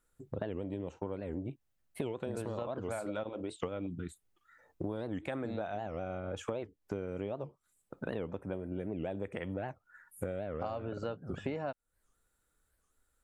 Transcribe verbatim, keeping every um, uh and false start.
الالوان دي مشهوره الايام دي. في لغه تانيه اسمها بالظبط ار بس فعلا. الاغلب بيشتغل البايثون. وبيكمل مم. بقى آه، شويه آه، رياضه، رياضه كده من من اللي قلبك يحبها. اه بالظبط، وفيها